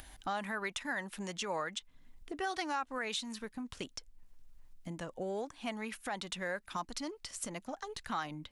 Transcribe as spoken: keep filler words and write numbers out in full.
On her return from the George, the building operations were complete, and the old Henry fronted her, competent, cynical, and kind.